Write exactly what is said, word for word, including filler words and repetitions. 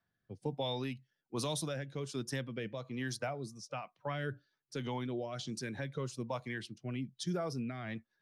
Football League. Was also the head coach of the Tampa Bay Buccaneers. That was the stop prior to going to Washington. Head coach of the Buccaneers from two thousand nine